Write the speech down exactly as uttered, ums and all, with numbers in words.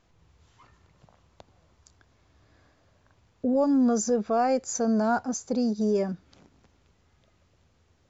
Он называется «На острие».